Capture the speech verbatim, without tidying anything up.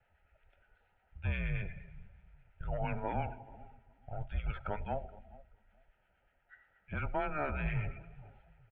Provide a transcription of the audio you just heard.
de el gobernador Agustín Escandón, hermana de